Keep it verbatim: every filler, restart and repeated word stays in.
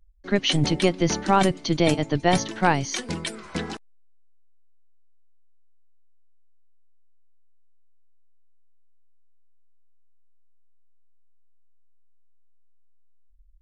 Description to get this product today at the best price.